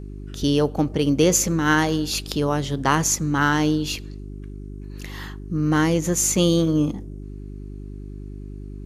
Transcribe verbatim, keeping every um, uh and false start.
que eu compreendesse mais, que eu ajudasse mais. Mas assim,